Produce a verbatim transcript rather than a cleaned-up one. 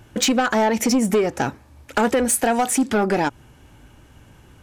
spočívá, a já nechci říct dieta, ale ten stravovací program.